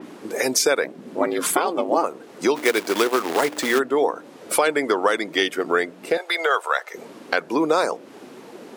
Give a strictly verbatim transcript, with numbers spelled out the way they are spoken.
and setting. When you've found the one, you'll get it delivered right to your door. Finding the right engagement ring can be nerve-wracking. At Blue Nile,